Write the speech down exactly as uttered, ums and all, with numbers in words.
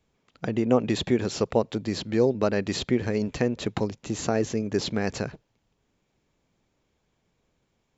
I did not dispute her support to this bill, but I dispute her intent to politicising this matter.